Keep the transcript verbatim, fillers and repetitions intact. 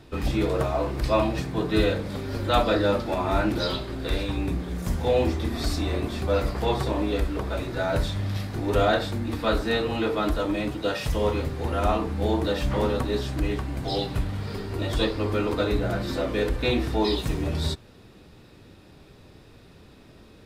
Oral, vamos poder trabalhar com a ANDA em, com os deficientes para que possam ir às localidades rurais e fazer um levantamento da história oral ou da história desses mesmos povos nas suas próprias localidades, saber quem foi o primeiro.